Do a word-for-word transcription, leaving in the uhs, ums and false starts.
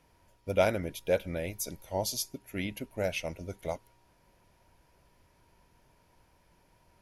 The dynamite detonates and causes the tree to crash onto the club.